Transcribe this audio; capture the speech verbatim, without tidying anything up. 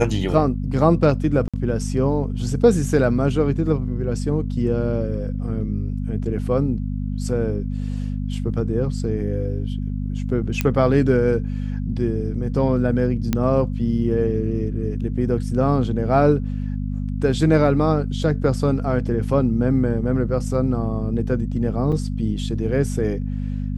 grande, grande partie de la population, je ne sais pas si c'est la majorité de la population qui a un, un téléphone. Ça, je peux pas dire. C'est, je, je, peux, je peux parler de, de mettons, l'Amérique du Nord puis euh, les, les pays d'Occident en général. Généralement, chaque personne a un téléphone, même, même les personnes en état d'itinérance. Puis je te dirais, c'est,